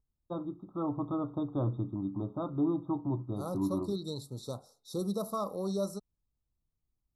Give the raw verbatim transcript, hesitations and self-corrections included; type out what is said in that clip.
Gittik ve o fotoğrafı tekrar çekindik mesela. Beni çok mutlu etti Ha, bu çok durum. ilginçmiş ya. Şey, bir defa o yazı